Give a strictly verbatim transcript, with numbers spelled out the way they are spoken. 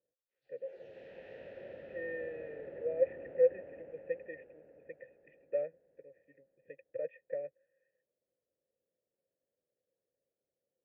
É, eu acho que para ter filho você tem que ter estudo, você tem que estudar, ter um filho, você tem que praticar.